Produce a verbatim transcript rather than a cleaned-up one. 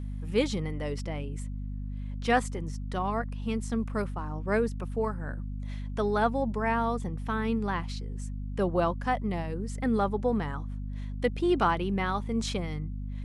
vision in those days. Justin's dark, handsome profile rose before her. The level brows and fine lashes, the well-cut nose and lovable mouth, the Peabody mouth and chin,